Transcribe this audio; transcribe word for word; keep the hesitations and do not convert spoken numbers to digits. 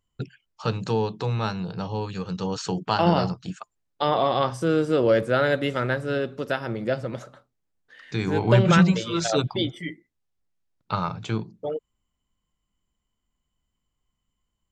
很多动漫的，然后有很多手办的那种哦地方。哦哦哦，是是是，我也知道那个地方，但是不知道它名叫什么，对，就是我我也不确动漫定是不是涩迷呃谷必去。啊，就动